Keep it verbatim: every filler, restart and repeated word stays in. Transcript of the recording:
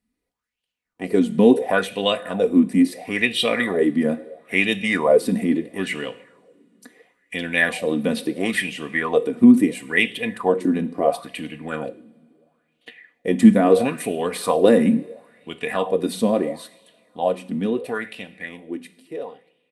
Because both Hezbollah and the Houthis hated Saudi Arabia, hated the U S, and hated Israel. International investigations reveal that the Houthis raped and tortured and prostituted women. In two thousand four, Saleh, with the help of the Saudis, launched a military campaign which killed